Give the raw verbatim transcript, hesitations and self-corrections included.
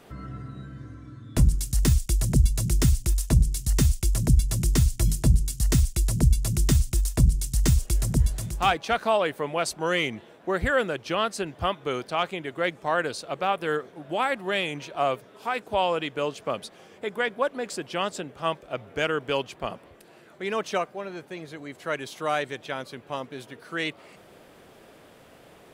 Hi, Chuck Hawley from West Marine. We're here in the Johnson Pump booth talking to Greg Pardis about their wide range of high-quality bilge pumps. Hey, Greg, what makes the Johnson Pump a better bilge pump? Well, you know, Chuck, one of the things that we've tried to strive at Johnson Pump is to create